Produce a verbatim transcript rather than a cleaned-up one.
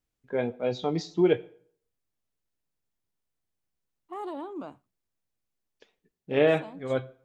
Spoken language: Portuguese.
Parece uma mistura. Caramba! É, eu,